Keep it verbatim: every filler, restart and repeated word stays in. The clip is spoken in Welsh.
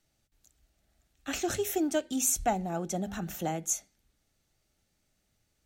Allwch chi ffindo is-bennawd yn y pamffled.